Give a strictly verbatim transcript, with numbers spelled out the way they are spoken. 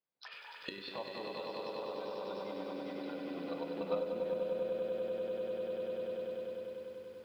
Ich hoffe, dass es Ihnen gut geht und darauf bleiben wird.